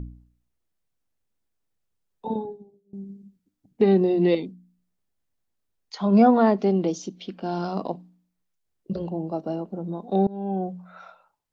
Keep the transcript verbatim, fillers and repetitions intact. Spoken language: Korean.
어, 네네네. 정형화된 레시피가 없는 건가 봐요, 그러면. 어.